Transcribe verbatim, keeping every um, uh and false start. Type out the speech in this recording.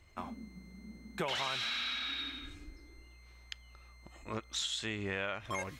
Gohan. Let's see uh, how